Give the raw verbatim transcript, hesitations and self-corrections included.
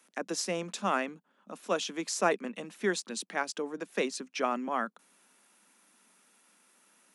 At the same time, a flush of excitement and fierceness passed over the face of John Mark.